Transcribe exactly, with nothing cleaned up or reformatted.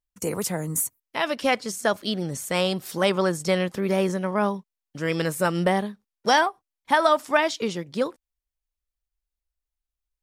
Day returns. Ever catch yourself eating the same flavorless dinner three days in a row? Dreaming of something better? Well, HelloFresh is your guilt